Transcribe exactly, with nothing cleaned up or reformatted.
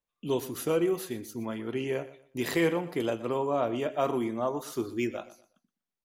Los usuarios en su mayoría dijeron que la droga había arruinado sus vidas.